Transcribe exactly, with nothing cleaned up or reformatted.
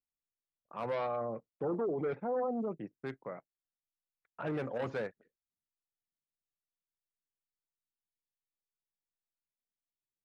아마 너도 오늘 사용한 적이 있을 거야. 아니면 어제.